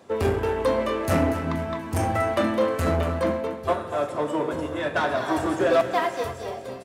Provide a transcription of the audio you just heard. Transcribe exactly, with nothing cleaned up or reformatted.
好，呃，抽出我们今天的大奖住宿券了。佳姐姐，